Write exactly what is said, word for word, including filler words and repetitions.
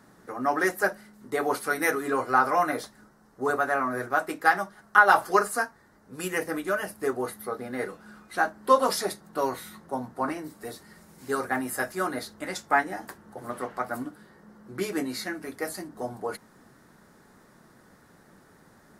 los noblezas de vuestro dinero y los ladrones, hueva de la del Vaticano, a la fuerza miles de millones de vuestro dinero. O sea, todos estos componentes de organizaciones en España, como en otras partes del mundo, viven y se enriquecen con vuestro